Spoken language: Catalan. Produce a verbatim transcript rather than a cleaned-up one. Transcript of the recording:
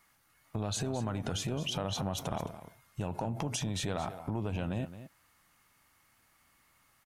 La seua meritació serà semestral i el còmput s'iniciarà l'u de gener